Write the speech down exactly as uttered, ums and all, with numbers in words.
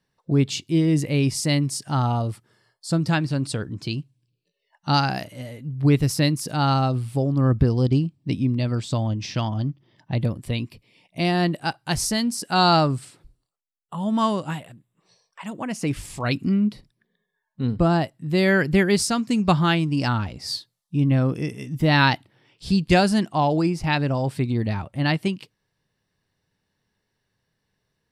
which is a sense of sometimes uncertainty, uh, with a sense of vulnerability that you never saw in Sean, I don't think, and a, a sense of almost, I, I don't want to say frightened, mm. but there there is something behind the eyes, you know, that he doesn't always have it all figured out. And I think